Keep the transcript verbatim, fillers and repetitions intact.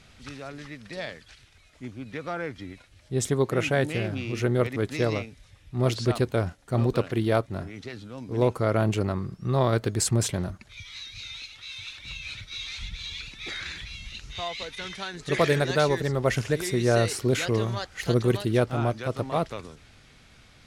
Если вы украшаете уже мертвое тело, может быть, это кому-то приятно, лока оранженам, но это бессмысленно. Прабхупада, иногда во время ваших лекций я слышу, что вы говорите «ята мат пата пат».